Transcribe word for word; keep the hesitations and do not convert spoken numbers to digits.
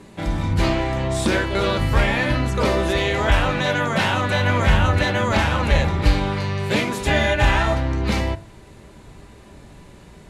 Circle of friends goes around and around and around and around, and things turn out